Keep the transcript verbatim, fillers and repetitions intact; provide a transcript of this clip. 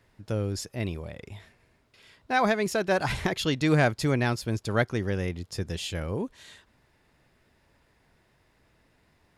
those anyway. Now, having said that, I actually do have two announcements directly related to the show.